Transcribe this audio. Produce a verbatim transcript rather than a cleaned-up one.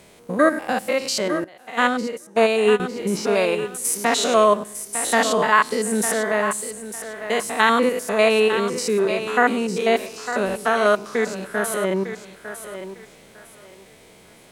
work of fiction and its way into a special, special baptism service that found its way into a parting gift to a fellow clergy person.